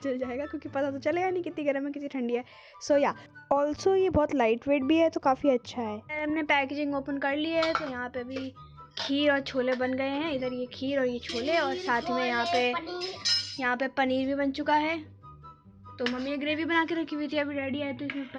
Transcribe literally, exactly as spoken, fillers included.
चल जाएगा, क्योंकि पता तो चलेगा नहीं कितनी गर्म है कितनी ठंडी है। सो या ऑल्सो ये बहुत लाइट वेट भी है, तो काफ़ी अच्छा है। हमने पैकेजिंग ओपन कर ली है, तो यहाँ पे भी खीर और छोले बन गए हैं। इधर ये खीर और ये छोले, और साथ में यहाँ पे यहाँ पे पनीर भी बन चुका है। तो मम्मी ने ग्रेवी बना के रखी हुई थी, अभी रेडी है, तो इसमें